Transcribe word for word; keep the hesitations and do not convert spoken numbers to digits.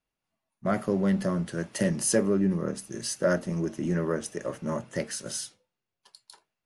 Michael went on to attend several universities, starting with the University of North Texas.